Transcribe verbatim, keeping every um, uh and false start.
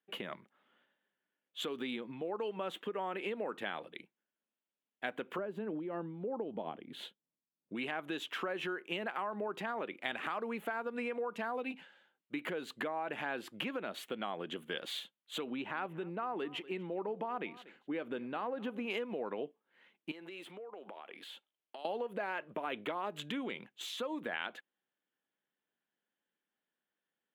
him. So the mortal must put on immortality. At the present, we are mortal bodies. We have this treasure in our mortality. And how do we fathom the immortality? Because God has given us the knowledge of this. So we have the knowledge in mortal bodies. We have the knowledge of the immortal in these mortal bodies. All of that by God's doing, so that